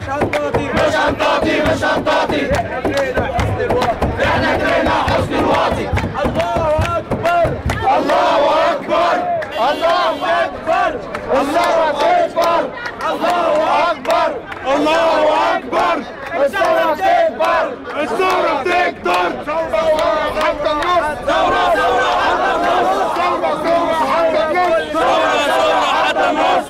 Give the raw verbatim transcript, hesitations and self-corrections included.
شنطاتي بشنطاتي احنا كرهنا حسن الواطي. الله اكبر الله اكبر الله اكبر الله اكبر الله اكبر الله اكبر. الثورة بتكبر الثورة بتكتر. ثورة حتى النص ثورة ثورة حتى النص ثورة ثورة حتى النص ثورة ثورة حتى النص.